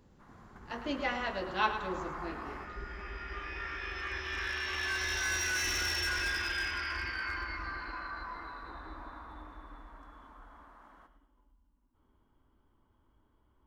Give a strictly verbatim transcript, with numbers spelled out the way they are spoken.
I think I have a doctor's appointment.